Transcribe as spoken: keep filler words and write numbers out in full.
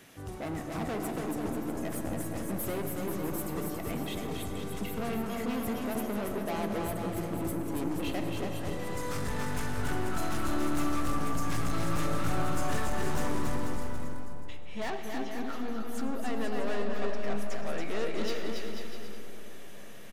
Deine Arbeitsprozesse sind selbstbewusst eingestellt. Ich freue mich riesig, dass du heute da bist und dich mit diesen Themen beschäftigst. Herzlich willkommen zu einer neuen Podcast-Folge. Ich, ich, ich